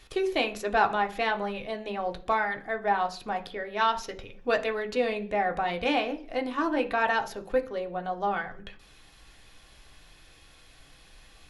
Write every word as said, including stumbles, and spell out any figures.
Two things about my family in the old barn aroused my curiosity: what they were doing there by day, and how they got out so quickly when alarmed.